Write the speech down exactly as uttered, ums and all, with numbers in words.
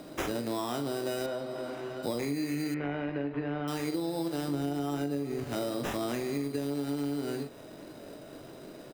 عملا وإنا لجاعلون ما عليها صعيدا